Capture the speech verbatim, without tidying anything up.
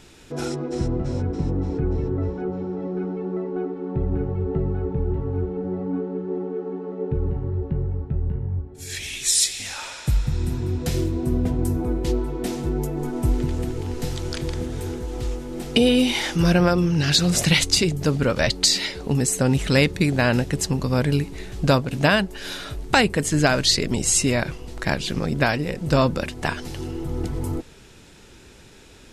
I moram vam nažalost reći dobro veče. Umjesto onih lepih dana kad smo govorili dobar dan, pa i kad se završi emisija kažemo i dalje dobar dan.